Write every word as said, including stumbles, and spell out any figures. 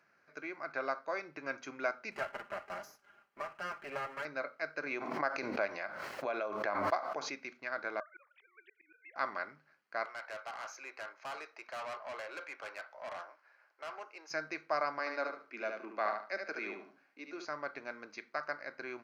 Ethereum adalah koin dengan jumlah tidak terbatas, maka bila miner Ethereum makin banyak, walau dampak positifnya adalah aman karena data asli dan valid dikawal oleh lebih banyak orang, namun insentif para miner bila berupa Ethereum itu sama dengan menciptakan Ethereum